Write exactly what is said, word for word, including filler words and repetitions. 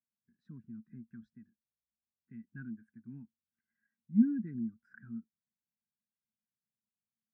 商品を提供しているってなるんですけども、ユーデミを使う